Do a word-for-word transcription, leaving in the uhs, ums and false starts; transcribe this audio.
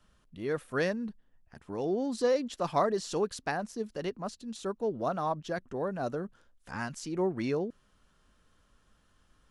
Dear friend, at Roll's age the heart is so expansive that it must encircle one object or another, fancied or real.